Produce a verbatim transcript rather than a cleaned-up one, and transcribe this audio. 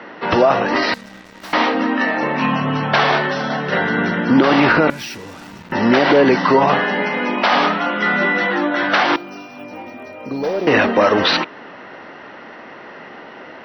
плавать. Но нехорошо, недалеко. Глория по-русски.